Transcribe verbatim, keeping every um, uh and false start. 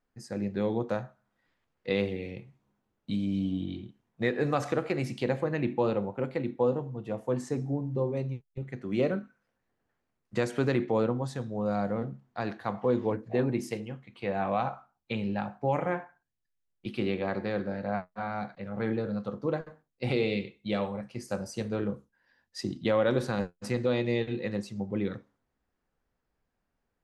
saliendo de Bogotá. Eh, y es más, creo que ni siquiera fue en el hipódromo, creo que el hipódromo ya fue el segundo venue que tuvieron. Ya después del hipódromo se mudaron al campo de golf de Briseño, que quedaba en La Porra, y que llegar de verdad era, era horrible, era una tortura. Eh, y ahora que están haciéndolo, sí, y ahora lo están haciendo en el, en el Simón Bolívar.